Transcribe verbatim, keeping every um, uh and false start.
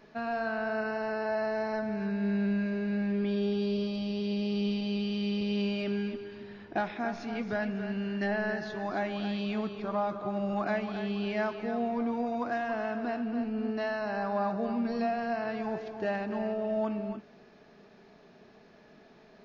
آمين. أحسب الناس أن يتركوا أن يقولوا آمنا وهم لا يفتنون